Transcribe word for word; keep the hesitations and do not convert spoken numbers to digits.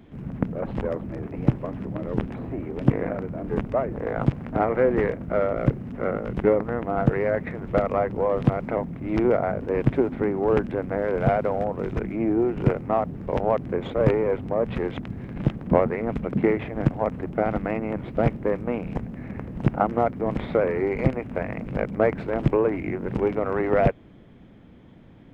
Gus tells me that he and Bunker went over to see you, and you yeah. had it under advisement. Yeah. I'll tell you, uh, uh, Governor, my reaction is about like it was when I talked to you. I, there are two or three words in there that I don't want to use, uh, not for what they say as much as for the implication and what the Panamanians think they mean. I'm not going to say anything that makes them believe that we're going to rewrite